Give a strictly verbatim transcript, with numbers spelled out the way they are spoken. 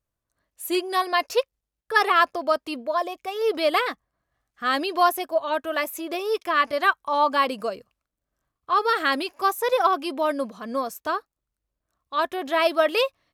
सिग्नलमा ठिक्क रातो बत्ती बलेकै बेला हामी बसेको अटोलाई सिधै काटेर अगाडि गयो। अब हामी कसरी अघि बढ्नु भन्नुहोस् त? अटो ड्राइभरले